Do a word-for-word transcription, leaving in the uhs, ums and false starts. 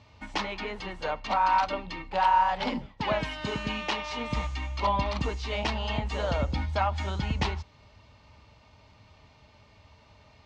Niggas is a problem, you got it. West Philly bitches, gon' put your hands up. South Philly bitches.